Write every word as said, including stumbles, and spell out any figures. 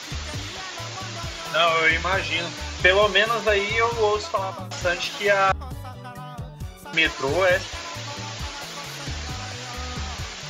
Não, eu imagino. Pelo menos aí eu ouço falar bastante que a metrô é